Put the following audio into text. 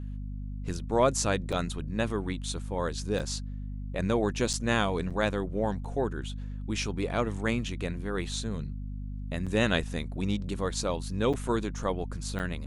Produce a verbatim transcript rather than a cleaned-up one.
His broadside guns would never reach so far as this, and though we're just now in rather warm quarters, we shall be out of range again very soon. And then I think we need give ourselves no further trouble concerning